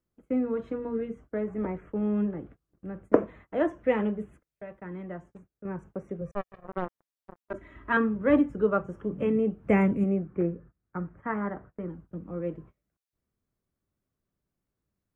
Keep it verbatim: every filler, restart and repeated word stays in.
since watching movies, pressing my phone, like nothing. I just pray I know this strike can end as soon as possible. I'm ready to go back to school anytime, any day. I'm tired of staying at home already.